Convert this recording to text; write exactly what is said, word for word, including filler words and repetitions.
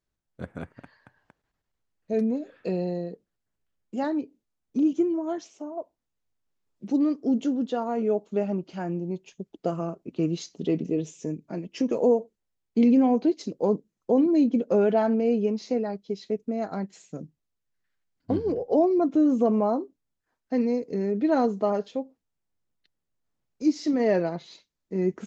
Hani e, yani ilgin varsa bunun ucu bucağı yok ve hani kendini çok daha geliştirebilirsin. Hani çünkü o ilgin olduğu için o onunla ilgili öğrenmeye, yeni şeyler keşfetmeye açsın. Hı Ama hı. olmadığı zaman hani e, biraz daha çok işime yarar e,